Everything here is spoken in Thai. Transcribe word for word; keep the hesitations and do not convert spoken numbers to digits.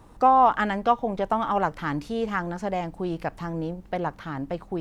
ก็อันนั้นก็คงจะต้องเอาหลักฐานที่ทางนักแสดงคุยกับทางนี้เป็นหลักฐานไปคุย